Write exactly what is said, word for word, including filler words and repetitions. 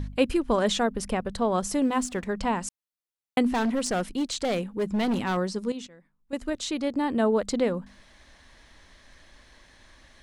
A pupil as sharp as Capitola soon mastered her task, and found herself each day with many hours of leisure, with which she did not know what to do.